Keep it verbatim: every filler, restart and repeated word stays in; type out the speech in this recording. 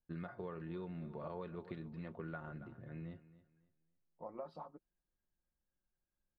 المحور اليوم وبقى هو اللي واكل الدنيا كلها عندي، فاهمني؟ والله يا صاحبي